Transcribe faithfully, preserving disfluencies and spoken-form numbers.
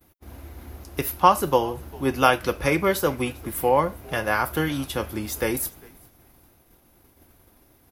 If possible, we'd like the papers a week before and after each of these dates.